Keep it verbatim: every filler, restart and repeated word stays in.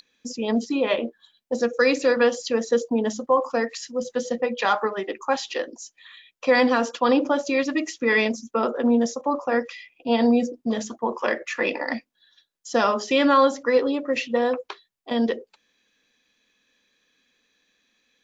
C M C A is a free service to assist municipal clerks with specific job-related questions. Karen has twenty plus years of experience as both a municipal clerk and municipal clerk trainer. So C M L is greatly appreciative and